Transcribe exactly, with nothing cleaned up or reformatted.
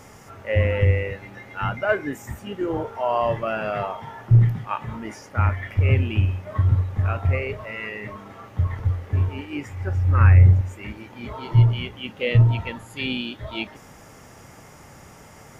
and uh, that's the studio of uh, uh, mister Kelly. Okay, and i- i- it's just nice. See, you, you, you, you you can you can see you